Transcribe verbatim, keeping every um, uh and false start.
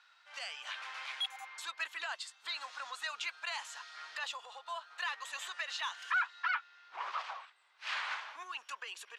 Ideia. Super filhotes, venham pro museu depressa. Cachorro robô, traga o seu super jato. Muito bem, super...